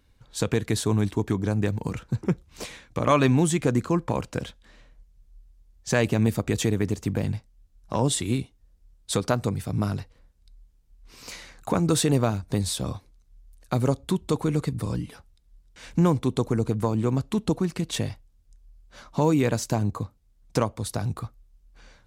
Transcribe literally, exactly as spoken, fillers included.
saper che sono il tuo più grande amor. Parole e musica di Cole Porter. Sai che a me fa piacere vederti bene. Oh sì, soltanto mi fa male. Quando se ne va, pensò, avrò tutto quello che voglio. Non tutto quello che voglio, ma tutto quel che c'è. Hoy era stanco, troppo stanco.